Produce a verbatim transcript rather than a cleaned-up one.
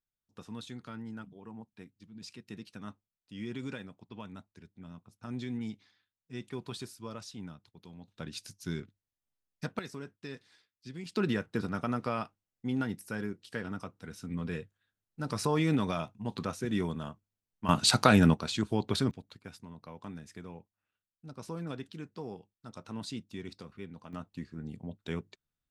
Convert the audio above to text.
たその瞬間になんか俺を持って自分で意思決定できたなって言えるぐらいの言葉になってるっていうのはなんか単純に影響として素晴らしいなってことを思ったりしつつ、やっぱりそれって自分一人でやってるとなかなかみんなに伝える機会がなかったりするので、なんかそういうのがもっと出せるような、まあ社会なのか手法としてのポッドキャストなのかわかんないですけど、なんかそういうのができると、なんか楽しいって言える人が増えるのかなっていうふうに思ったよって